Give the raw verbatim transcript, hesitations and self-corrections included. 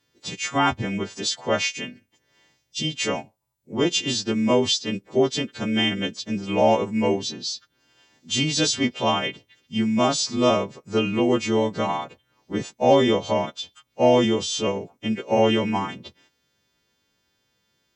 to trap him with this question. Teacher, which is the most important commandment in the law of Moses? Jesus replied, You must love the Lord your God with all your heart, all your soul, and all your mind.